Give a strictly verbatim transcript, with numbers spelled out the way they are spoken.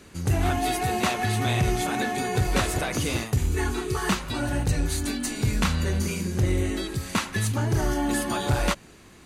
I'm just an average man trying to do the best I can. Never mind what I do, stick to you, let me live. It's my life. It's my life.